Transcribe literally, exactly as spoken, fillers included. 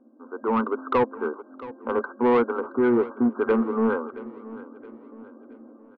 adorned with sculptures, and explore the mysterious feats of engineering.